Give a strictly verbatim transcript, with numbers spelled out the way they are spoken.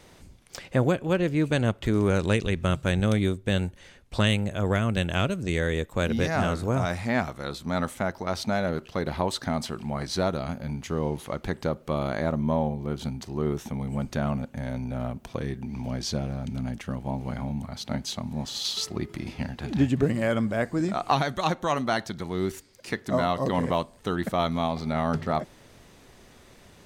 And what what have you been up to uh, lately, Bump? I know you've been playing around and out of the area quite a bit yeah, now as well. I have. As a matter of fact, last night I played a house concert in Wayzata and drove. I picked up uh, Adam Moe, lives in Duluth, and we went down and uh, played in Wayzata, and then I drove all the way home last night, so I'm a little sleepy here today. Did you bring Adam back with you? Uh, I, I brought him back to Duluth, kicked him oh, out, okay. going about thirty-five miles an hour, dropped